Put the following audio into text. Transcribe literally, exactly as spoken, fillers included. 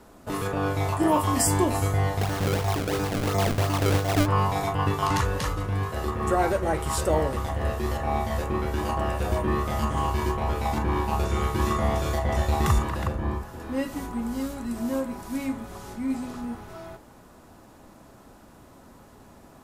Get off my stuff! Drive it like you stole it. Method renewed is not agreed with using